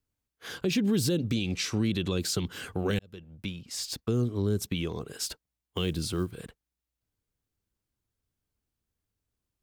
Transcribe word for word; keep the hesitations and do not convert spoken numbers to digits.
I should resent being treated like some rabid beast, but let's be honest, I deserve it.